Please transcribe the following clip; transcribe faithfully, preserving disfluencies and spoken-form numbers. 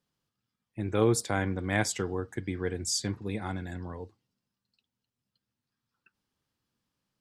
In those time the masterwork could be written simply on an emerald.